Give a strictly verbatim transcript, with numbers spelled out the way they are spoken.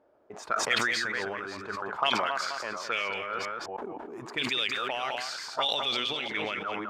It's every single one of these different comics, and so it's going to be like Fox. Although there's only going to be one